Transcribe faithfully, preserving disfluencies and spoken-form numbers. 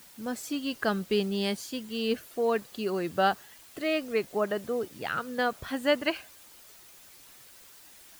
ꯃꯁꯤꯒꯤ ꯀꯝꯄꯦꯅꯤ ꯑꯁꯤꯒꯤ ꯐꯣꯔꯗꯀꯤ ꯑꯣꯏꯕ ꯇ꯭ꯔꯦꯛ ꯔꯦꯀꯣꯔꯗ ꯑꯗꯨ ꯌꯥꯝꯅ ꯐꯖꯗ꯭ꯔꯦ꯫